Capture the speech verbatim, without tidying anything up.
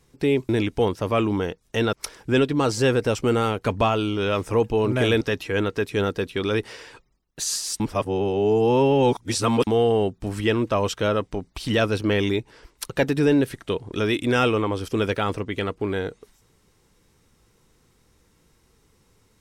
Ότι, ναι, λοιπόν, θα βάλουμε ένα. Δεν είναι ότι μαζεύεται, ας πούμε, ένα καμπάλ ανθρώπων, ναι, και λένε τέτοιο, ένα τέτοιο, ένα τέτοιο. Δηλαδή, θα που βγαίνουν τα Όσκαρ από χιλιάδες μέλη, κάτι τέτοιο δεν είναι εφικτό. Δηλαδή, είναι άλλο να μαζευτούν δέκα άνθρωποι και να πούνε.